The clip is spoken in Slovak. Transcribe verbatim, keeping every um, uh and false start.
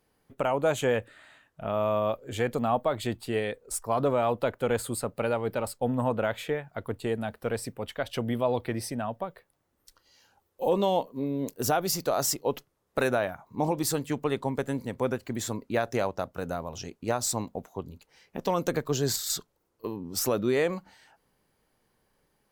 Pravda, že, uh, že je to naopak, že tie skladové autá, ktoré sú, sa predávajú teraz o mnoho drahšie ako tie, na ktoré si počkáš, čo bývalo kedysi naopak? Ono, m, závisí to asi od predaja. Mohol by som ti úplne kompetentne povedať, keby som ja tie autá predával, že ja som obchodník. Ja to len tak akože s, sledujem.